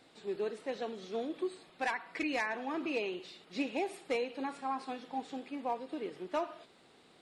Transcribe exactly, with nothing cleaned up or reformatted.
consumidores estejamos juntos para criar um ambiente de respeito nas relações de consumo que envolve o turismo. Então,